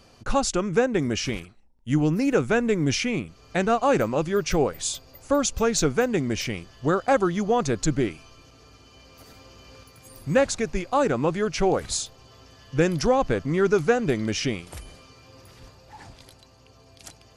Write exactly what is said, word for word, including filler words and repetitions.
Custom vending machine. You will need a vending machine and an item of your choice. First, place a vending machine wherever you want it to be. Next, get the item of your choice. Then drop it near the vending machine.